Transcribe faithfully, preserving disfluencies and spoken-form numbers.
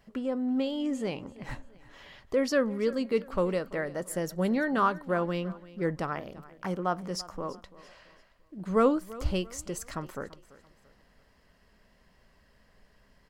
It'd be amazing. There's a really good quote out there that says, when you're not growing, you're dying. I love this quote. Growth takes discomfort.